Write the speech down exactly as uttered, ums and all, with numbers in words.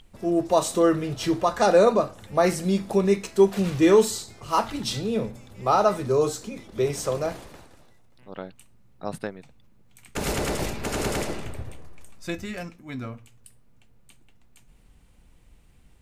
O pastor mentiu pra caramba, mas me conectou com Deus rapidinho. Maravilhoso, que bênção, né? Alright, I'll stay mid. City and window.